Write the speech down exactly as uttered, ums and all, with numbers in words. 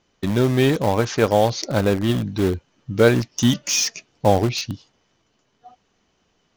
Il est nommé en référence à la ville de Baltijsk en Russie.